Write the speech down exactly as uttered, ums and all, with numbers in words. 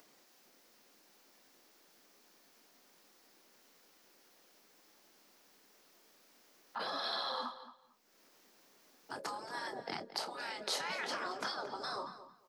아, 너는 애초에 추위를 잘 안 타는구나.